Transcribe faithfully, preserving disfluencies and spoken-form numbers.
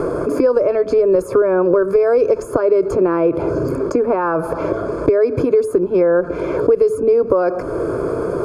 Feel the energy in this room. We're very excited tonight to have Barry Peterson here with his new book,